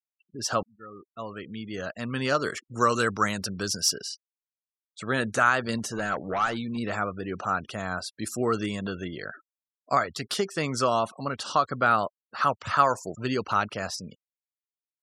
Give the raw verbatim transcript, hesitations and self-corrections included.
is helping grow Elevate Media and many others grow their brands and businesses. So we're going to dive into that, why you need to have a video podcast before the end of the year. All right, to kick things off, I'm going to talk about how powerful video podcasting is.